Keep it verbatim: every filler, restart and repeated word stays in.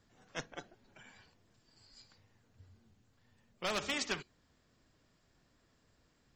Well, the Feast of